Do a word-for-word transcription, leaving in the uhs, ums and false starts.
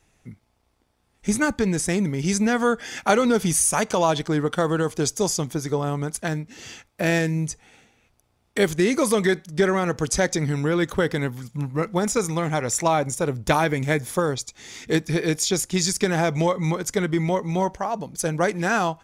He's not been the same to me. He's never, I don't know if he's psychologically recovered or if there's still some physical ailments. And and if the Eagles don't get, get around to protecting him really quick, and if Wentz doesn't learn how to slide instead of diving head first, it it's just, he's just going to have more, more, it's going to be more, more problems. And right now,